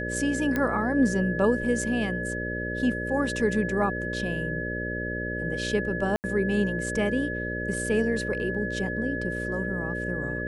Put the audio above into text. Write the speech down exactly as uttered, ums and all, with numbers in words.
Seizing her arms in both his hands, he forced her to drop the chain. And the ship above remaining steady, the sailors were able gently to float her off the rock.